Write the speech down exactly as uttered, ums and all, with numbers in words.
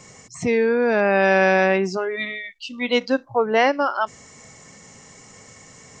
C'est eux, euh, ils ont eu cumulé deux problèmes. Un